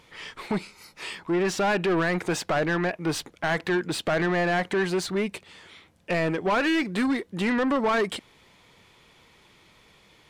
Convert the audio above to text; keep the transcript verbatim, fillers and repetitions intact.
we we decided to rank the Spider-Man the actor the Spider-Man actors this week. And why did it do we do you remember why it